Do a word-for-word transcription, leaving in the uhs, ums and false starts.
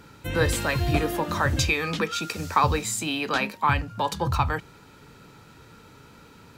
this like beautiful cartoon, which you can probably see like on multiple covers.